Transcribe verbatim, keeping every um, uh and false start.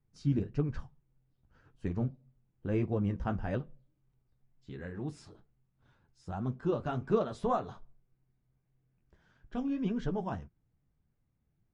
激烈的争吵。最终雷国民摊牌了，既然如此，咱们各干各的算了。张云明什么话也